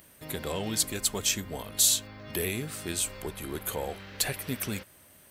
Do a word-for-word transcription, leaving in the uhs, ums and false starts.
Kid always gets what she wants. Dave is what you would call technically